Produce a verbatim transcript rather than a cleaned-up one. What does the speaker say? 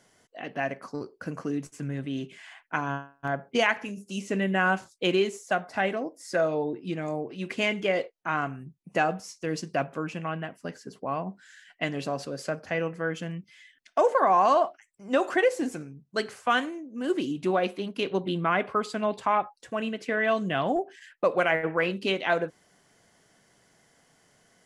that cl- concludes the movie. Uh, the acting's decent enough. It is subtitled, so you know you can get um, dubs. There's a dub version on Netflix as well, and there's also a subtitled version. Overall, no criticism. Like, fun movie. Do I think it will be my personal top twenty material? No, but would I rank it out of